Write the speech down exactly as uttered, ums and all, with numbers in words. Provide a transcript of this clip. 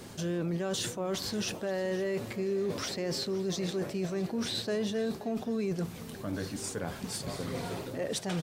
Melhores esforços para que o processo legislativo em curso seja concluído. Quando é que isso será? Estamos